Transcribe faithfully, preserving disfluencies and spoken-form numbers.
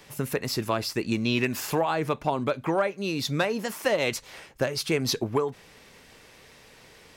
health and fitness advice that you need and thrive upon. But great news, May the third, those gyms will